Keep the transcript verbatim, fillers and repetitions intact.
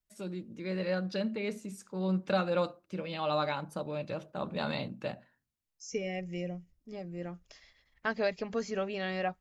di, di vedere la gente che si scontra, però ti roviniamo la vacanza poi in realtà, ovviamente. Sì, è vero, è vero. Anche perché un po' si rovinano i rapporti.